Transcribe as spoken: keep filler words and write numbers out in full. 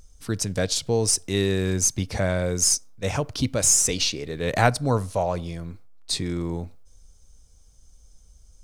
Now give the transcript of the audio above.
fruits and vegetables is because they help keep us satiated. It adds more volume to